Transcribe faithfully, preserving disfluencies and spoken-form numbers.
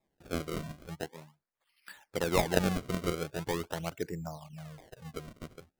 eh, un poco. Pero yo, obviamente, desde el punto de vista de marketing, no, no, no